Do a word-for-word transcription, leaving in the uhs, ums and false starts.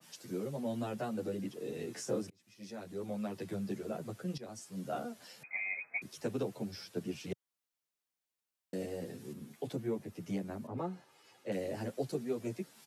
araştırıyorum ama onlardan da böyle bir e, kısa özgeçmiş rica ediyorum. Onlar da gönderiyorlar. Bakınca aslında e, kitabı da okumuş da bir e, otobiyografi diyemem ama e, hani otobiyografik